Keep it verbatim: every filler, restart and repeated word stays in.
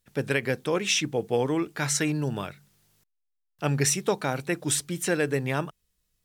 pe dregători și poporul ca să-i număr. Am găsit o carte cu spițele de neam